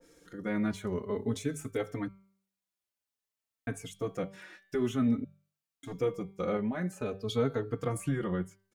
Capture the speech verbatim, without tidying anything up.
Когда я начал учиться, ты автоматически что-то, ты уже вот этот mindset уже как бы транслировать.